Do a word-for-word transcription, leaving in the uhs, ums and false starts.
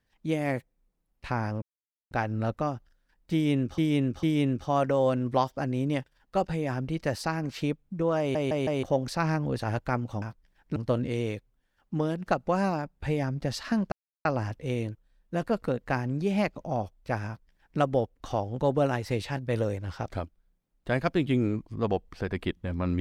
แยกทางกันแล้วก็จีนจีนจีนพอโดนบล็อกอันนี้เนี่ยก็พยายามที่จะสร้างชิปด้วยโครงสร้างอุตสาหกรรมของตนเองเหมือนกับว่าพยายามจะสร้างตลาดเองแล้วก็เกิดการแยกออกจากระบบของ globalization ไปเลยนะครับครับอาจารย์ครับจริงๆระบบเศรษฐกิจเนี่ยมัน